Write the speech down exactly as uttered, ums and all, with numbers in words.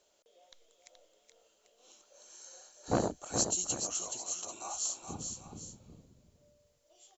простите пожалуйста нас